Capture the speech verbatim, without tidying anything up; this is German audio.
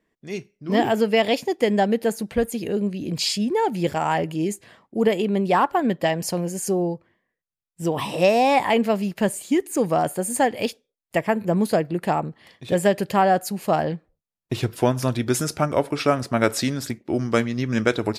Nee, null. Ne, also wer rechnet denn damit, dass du plötzlich irgendwie in China viral gehst oder eben in Japan mit deinem Song? Es ist so, so, hä? Einfach, wie passiert sowas? Das ist halt echt, da, kann, da musst du halt Glück haben. Ich das ist halt totaler Zufall. Ich habe vorhin noch die Business Punk aufgeschlagen, das Magazin, das liegt oben bei mir neben dem Bett, da wollte